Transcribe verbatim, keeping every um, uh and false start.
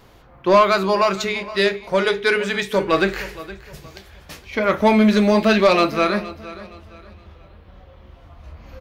Doğalgaz boruları çekikti. Kolektörümüzü biz topladık. Şöyle kombimizin montaj bağlantıları.